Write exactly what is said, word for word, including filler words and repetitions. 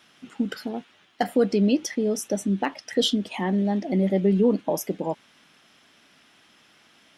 Putra erfuhr Demetrios, dass im baktrischen Kernland eine Rebellion ausgebrochen war.